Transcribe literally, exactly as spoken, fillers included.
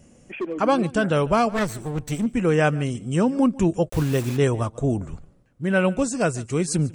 Abangithandayo bayakwazi ukuthi impilo yami ngiyomuntu okhululekileyo kakhulu. Mina lonkosikazi Joyce